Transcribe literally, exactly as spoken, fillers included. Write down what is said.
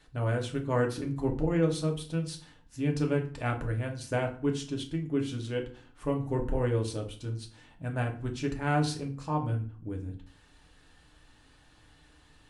Now, as regards incorporeal substance, the intellect apprehends that which distinguishes it from corporeal substance, and that which it has in common with it.